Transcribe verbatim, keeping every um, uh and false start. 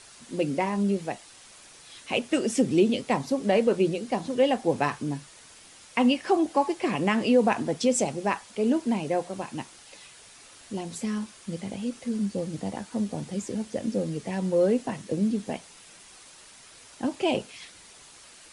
mình đang như vậy. Hãy tự xử lý những cảm xúc đấy, bởi vì những cảm xúc đấy là của bạn mà. Anh ấy không có cái khả năng yêu bạn và chia sẻ với bạn cái lúc này đâu các bạn ạ. Làm sao? Người ta đã hết thương rồi, người ta đã không còn thấy sự hấp dẫn rồi, người ta mới phản ứng như vậy. Ok.